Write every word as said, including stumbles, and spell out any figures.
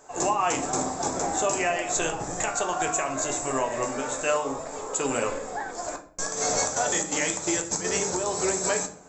Wide. So yeah, it's a catalogue of chances for Rotherham, but still two nil. And in the eightieth minute, Will Green makes